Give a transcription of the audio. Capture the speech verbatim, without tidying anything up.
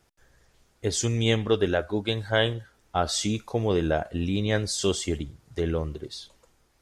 Es un miembro de la Guggenheim así como de la Linnean Society de Londres.